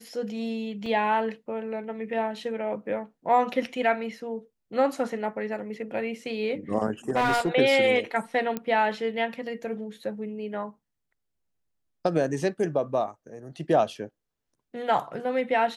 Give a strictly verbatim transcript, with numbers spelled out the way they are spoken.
gusto di, di alcol, non mi piace proprio. Ho anche il tiramisù. Non so se è napoletano, mi sembra di sì. No, il Ma a tiramisù penso di me il no. caffè non piace, neanche il retrogusto, quindi no. Vabbè, ad esempio il babà, eh, non ti piace? No, non mi piace